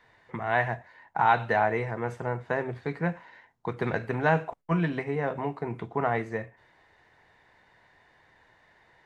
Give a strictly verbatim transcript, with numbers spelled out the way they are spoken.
معاها، اعدي عليها مثلا، فاهم الفكره؟ كنت مقدم لها كل اللي هي ممكن تكون عايزاه.